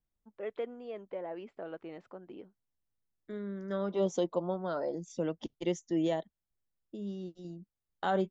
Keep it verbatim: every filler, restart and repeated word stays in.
un pretendiente a la vista o lo tiene escondido. Mm, no, yo soy como Mabel, solo quiero estudiar. Y ahorita